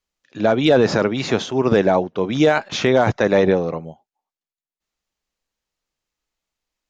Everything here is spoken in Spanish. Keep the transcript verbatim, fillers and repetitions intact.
La vía de servicio sur de la autovía llega hasta el aeródromo.